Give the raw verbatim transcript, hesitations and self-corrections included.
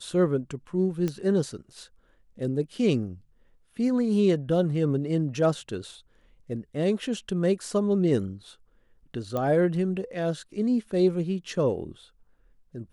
servant to prove his innocence, and the king, feeling he had done him an injustice, and anxious to make some amends, desired him to ask any favor he chose, and